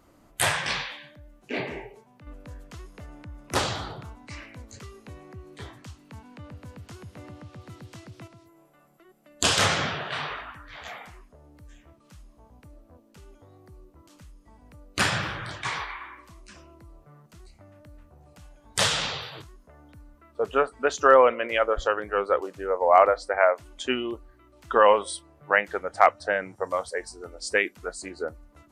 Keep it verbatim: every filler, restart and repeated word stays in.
So just this drill and many other serving drills that we do have allowed us to have two girls ranked in the top ten for most aces in the state this season.